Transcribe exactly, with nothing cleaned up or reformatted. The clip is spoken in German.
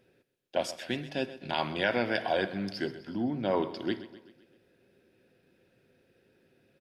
Das Quintett nahm mehrere Alben für Blue Note Rec.